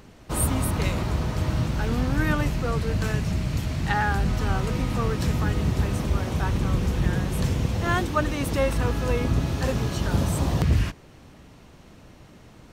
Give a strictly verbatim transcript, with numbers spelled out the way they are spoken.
seascape. I'm really thrilled with it, and uh, looking forward to finding a place for it back home in Paris. And one of these days, hopefully, at a beach house.